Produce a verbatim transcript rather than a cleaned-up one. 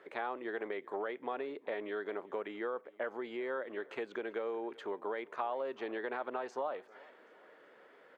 account, you're going to make great money, and you're going to go to Europe every year, and your kid's going to go to a great college, and you're going to have a nice life.